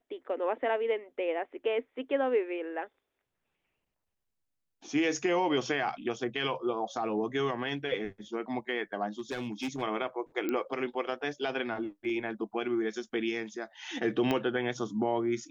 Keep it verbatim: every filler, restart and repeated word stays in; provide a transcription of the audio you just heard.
ratico, no va a ser la vida entera, así que sí quiero vivirla. Sí, es que obvio, o sea, yo sé que lo, lo, o sea, lo que obviamente eso es como que te va a ensuciar muchísimo, la verdad, porque lo, pero lo importante es la adrenalina, el tú poder vivir esa experiencia, el tú montarte en esos bogies